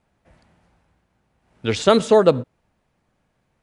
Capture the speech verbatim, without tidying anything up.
There's some sort of